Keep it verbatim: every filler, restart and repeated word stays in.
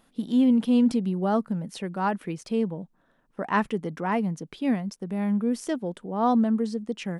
He even came to be welcome at Sir Godfrey's table, for after the dragon's appearance the Baron grew civil to all members of the church.